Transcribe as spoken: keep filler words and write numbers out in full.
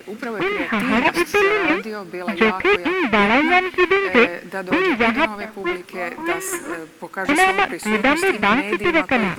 Upravo je kreativnost radio bila jako, jako e, da dođe do nove publike, da s, e, pokaže svoju prisutnost i medijima koji